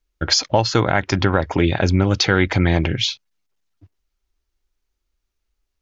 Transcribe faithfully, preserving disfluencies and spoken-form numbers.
monarchs also acted directly as military commanders.